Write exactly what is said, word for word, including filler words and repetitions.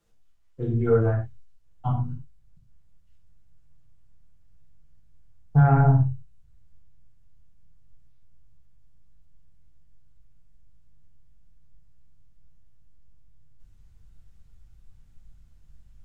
कुछ भी हो जाए। हाँ हाँ